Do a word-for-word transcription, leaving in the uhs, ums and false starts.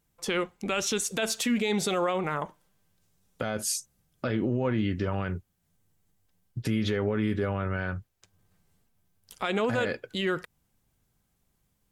Two. That's just that's two games in a row now. That's like, what are you doing, D J? What are you doing, man? I know that I, you're